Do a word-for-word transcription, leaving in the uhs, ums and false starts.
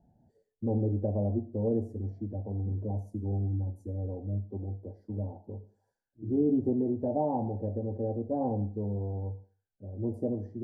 non meritava la vittoria e se n'è uscita con un classico uno a zero molto molto asciugato. Ieri che meritavamo, che abbiamo creato tanto, eh, non siamo riusciti